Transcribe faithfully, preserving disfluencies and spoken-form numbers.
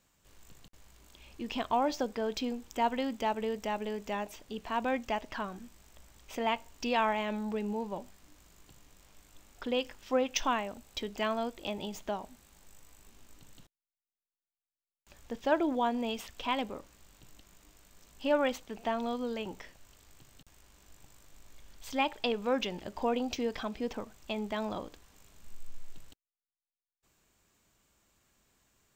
You can also go to w w w dot epubber dot com, select D R M removal. Click Free Trial to download and install. The third one is Calibre. Here is the download link. Select a version according to your computer and download.